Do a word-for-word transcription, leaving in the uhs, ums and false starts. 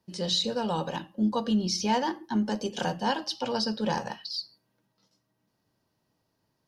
La realització de l'obra, un cop iniciada, han patit retards per les aturades.